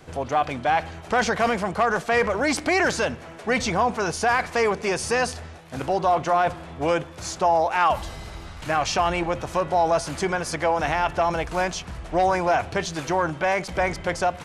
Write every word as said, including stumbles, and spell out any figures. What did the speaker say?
Dropping back, pressure coming from Carter Fay, but Reese Peterson reaching home for the sack. Fay with the assist, and the Bulldog drive would stall out. Now Shawnee with the football, less than two minutes to go in the half. Dominic Lynch rolling left, pitches to Jordan Banks. Banks picks up